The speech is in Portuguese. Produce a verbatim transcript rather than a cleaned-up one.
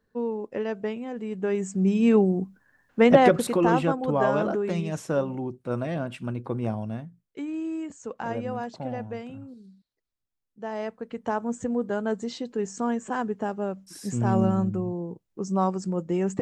o- ele é bem ali dois mil, bem É da porque a época que psicologia tava atual, ela mudando tem essa isso. luta, né, antimanicomial, né? Isso, Ela é aí eu muito acho que ele é contra. bem da época que estavam se mudando as instituições, sabe? Tava Sim. instalando os novos modelos.